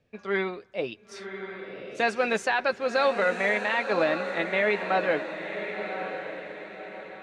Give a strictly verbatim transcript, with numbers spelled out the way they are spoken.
through eight. It says, when the Sabbath was over, Mary Magdalene and Mary, the mother of